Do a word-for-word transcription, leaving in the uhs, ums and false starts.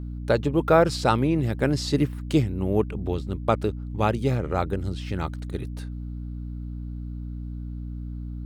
تجرُبہٕ کار سامعیٖن ہٮ۪کَن صرف کینٛہہ نوٹ بوزنہٕ پتہٕ واریٛاہ راگَن ہٕنٛز شناخت کٔرِتھ۔